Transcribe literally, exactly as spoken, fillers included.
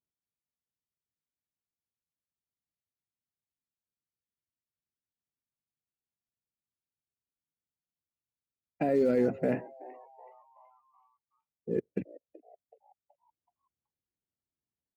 ايوه ايوه فاهم.